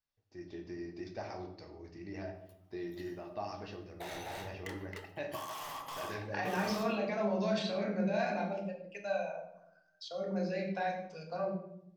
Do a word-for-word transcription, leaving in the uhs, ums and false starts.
ت- ت- ت- تفتحها وت- وتقليها، ت- تقطعها يا باشا وتعملها تعملها شاورما. هتبقى انا عايز اقول بص. لك، انا موضوع الشاورما ده انا عملت قبل كده شاورما زي بتاعه كرم